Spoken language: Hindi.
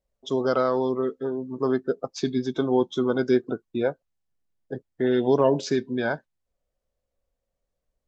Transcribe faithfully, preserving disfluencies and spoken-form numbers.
वगैरह और अ, मतलब एक अच्छी डिजिटल वॉच मैंने देख रखी है। एक वो राउंड शेप में है।